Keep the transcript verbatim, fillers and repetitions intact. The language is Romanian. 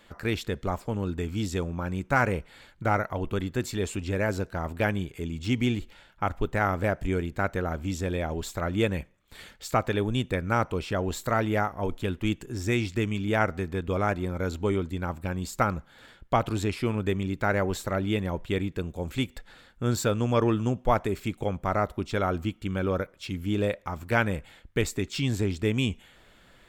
crește plafonul de vize umanitare, dar autoritățile sugerează că afganii eligibili ar putea avea prioritate la vizele australiene. Statele Unite, NATO și Australia au cheltuit zeci de miliarde de dolari în războiul din Afganistan. patruzeci și unu de militari australieni au pierit în conflict, însă numărul nu poate fi comparat cu cel al victimelor civile afgane, peste cincizeci de mii.